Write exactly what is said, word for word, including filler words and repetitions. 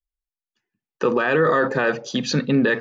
The latter archive keeps an index